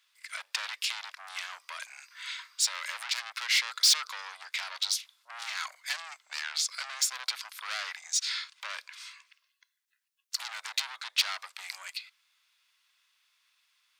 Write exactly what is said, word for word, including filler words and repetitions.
a dedicated meow button. So every time you push circle, your cat will just meow. And there's a nice little different varieties, but you know, they do a good job of being like,